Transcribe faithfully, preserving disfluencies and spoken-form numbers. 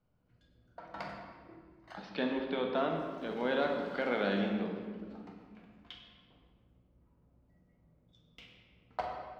Azken urteotan egoerak okerrera egin du.